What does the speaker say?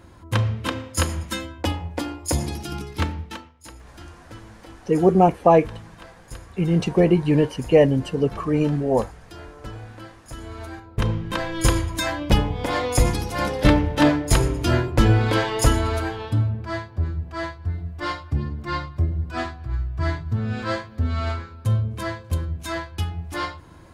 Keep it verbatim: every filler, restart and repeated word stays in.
They would not fight in integrated units again until the Korean War.